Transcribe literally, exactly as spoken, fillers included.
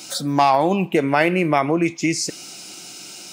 माउन के मायनी मामूली चीज से